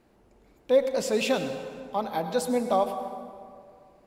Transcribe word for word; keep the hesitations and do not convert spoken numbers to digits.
Take a session on adjustment of